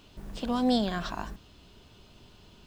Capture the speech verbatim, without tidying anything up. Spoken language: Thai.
คิดว่ามีอะค่ะ